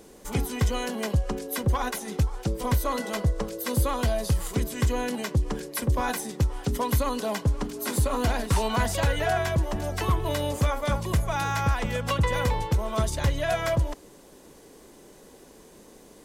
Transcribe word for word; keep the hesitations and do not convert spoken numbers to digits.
Free to join me to party from sundown to sunrise. You free to join me to party from sundown to sunrise. Mama shaye mumu kumu fafa kufa ye boja. Mama shaye.